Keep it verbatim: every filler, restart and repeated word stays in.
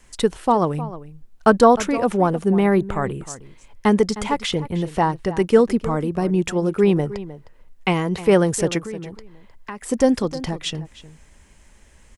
to the following: adultery of one of the married parties, and the detection in the fact of the guilty party by mutual agreement, and, failing such agreement, accidental detection.